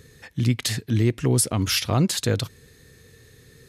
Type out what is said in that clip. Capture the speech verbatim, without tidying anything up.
liegt leblos am Strand. Der